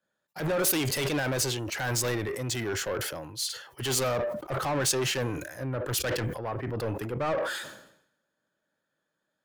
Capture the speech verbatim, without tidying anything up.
I've noticed that you've taken that message and translated it into your short films, which is a, a conversation and a perspective a lot of people don't think about.